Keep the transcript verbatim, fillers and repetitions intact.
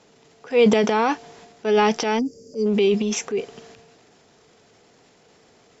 Kueh Dadar Belacan and Baby Squid.